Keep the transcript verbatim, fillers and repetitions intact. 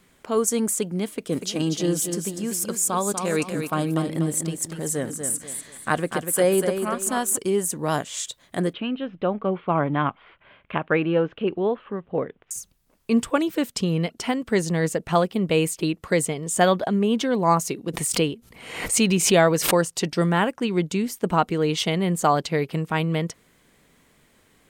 posing significant changes to the use of solitary confinement in the state's prisons. Advocates say the process is rushed, and the changes don't go far enough. Cap Radio's Kate Wolf reports. In twenty fifteen, ten prisoners at Pelican Bay State Prison settled a major lawsuit with the state. C D C R was forced to dramatically reduce the population in solitary confinement.